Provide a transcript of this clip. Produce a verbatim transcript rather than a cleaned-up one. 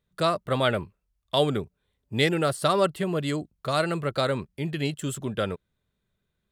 క ప్రమాణం, అవును, నేను నా సామర్థ్యం మరియు కారణం ప్రకారం ఇంటిని చూసుకుంటాను.